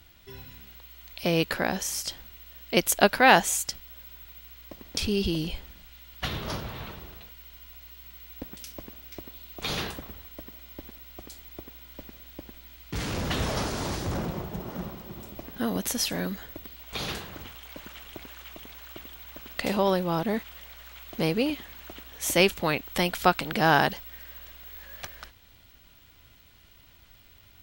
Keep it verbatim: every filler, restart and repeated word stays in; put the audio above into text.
A crest. It's a crest. Teehee. Oh, what's this room? Okay, holy water. Maybe? Save point, thank fucking God.